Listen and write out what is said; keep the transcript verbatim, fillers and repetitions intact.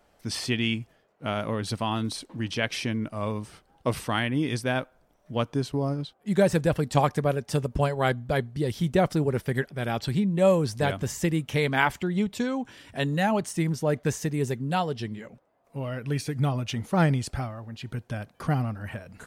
the city uh, or Zhavon's rejection of of Phryne? Is that what this was? You guys have definitely talked about it to the point where I, I yeah, he definitely would have figured that out. So he knows that yeah. the city came after you two, and now it seems like the city is acknowledging you. Or at least acknowledging Phryne's power when she put that crown on her head.